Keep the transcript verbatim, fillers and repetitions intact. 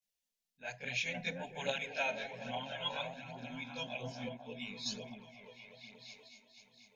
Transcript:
La crescente popolarità del fenomeno ha contribuito allo sviluppo di esso.